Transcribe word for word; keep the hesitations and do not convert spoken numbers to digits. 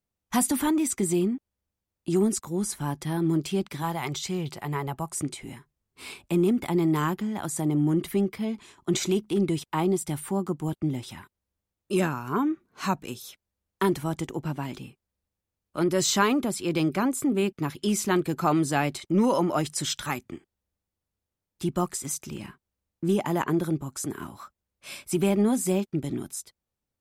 »Hast du Fandis gesehen?« Jons Großvater montiert gerade ein Schild an einer Boxentür. Er nimmt einen Nagel aus seinem Mundwinkel und schlägt ihn durch eines der vorgebohrten Löcher. »Ja, hab ich«, antwortet Opa Waldi. »Und es scheint, dass ihr den ganzen Weg nach Island gekommen seid, nur um euch zu streiten.« Die Box ist leer, wie alle anderen Boxen auch. Sie werden nur selten benutzt.